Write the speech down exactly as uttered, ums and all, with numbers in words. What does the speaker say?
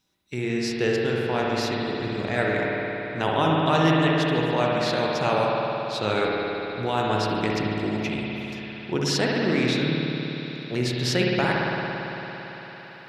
is there's no five G signal in your area. Now I'm, I live next to a five G cell tower, so why am I still getting four G? Well, the second reason is to say back